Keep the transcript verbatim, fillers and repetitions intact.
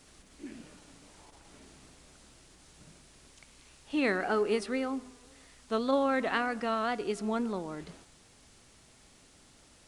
Hear, O Israel, the Lord our God is one Lord.